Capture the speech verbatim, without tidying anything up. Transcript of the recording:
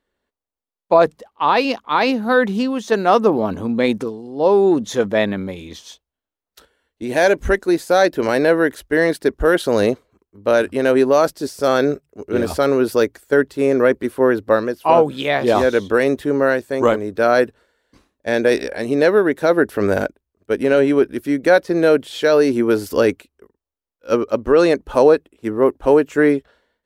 But I I heard he was another one who made loads of enemies. He had a prickly side to him. I never experienced it personally, but, you know, he lost his son when yeah. his son was like thirteen, right before his bar mitzvah. Oh, yes. He yes. had a brain tumor, I think, right. when he died. And I, and he never recovered from that. But, you know, he would, if you got to know Shelley, he was like a, a brilliant poet. He wrote poetry.